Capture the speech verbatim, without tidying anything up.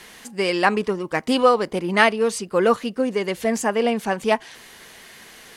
del ámbito educativo, veterinario, psicológico y de defensa de la infancia.